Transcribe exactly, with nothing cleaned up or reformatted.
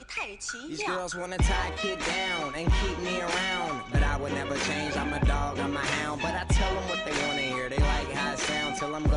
太奇妙。These girls wanna tie a kid down and keep me around, but I would never change. I'm a dog, I'm a hound, but I tell them what they wanna hear. They like how it sounds till I'm